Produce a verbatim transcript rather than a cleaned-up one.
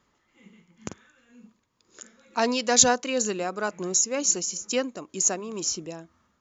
они даже отрезали обратную связь с ассистентом и самими себя